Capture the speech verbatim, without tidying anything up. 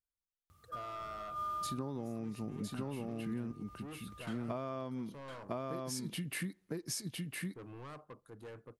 Dans, dans, dans, si dans, dans, tu viens, que tu, tu viens, um, um, si tu, tu, si tu, tu,